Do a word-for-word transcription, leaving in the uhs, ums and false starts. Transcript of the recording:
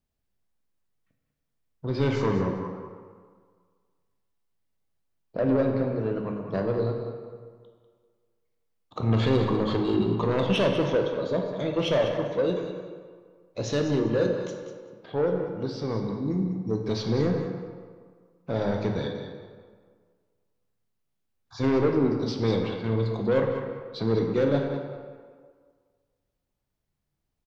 زي الفل أهو. تعالى بقى نكمل اللي كنا بنعمله ده. كنا فين؟ كنا في ال... كنا هنخش على التوب فايف بقى، صح؟ احنا نخش على التوب فايف. أسامي ولاد أطفال لسه مولودين للتسمية. آه كده يعني. أسامي ولاد للتسمية، مش أسامي ولاد كبار. أسامي رجالة.